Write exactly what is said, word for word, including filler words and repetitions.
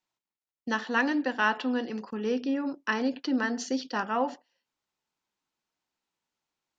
Nach langen Beratungen im Kollegium einigte man sich darauf,